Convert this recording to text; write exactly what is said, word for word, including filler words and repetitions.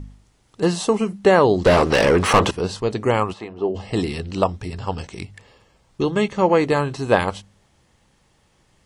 There's a sort of dell down there in front of us where the ground seems all hilly and lumpy and hummocky. We'll make our way down into that.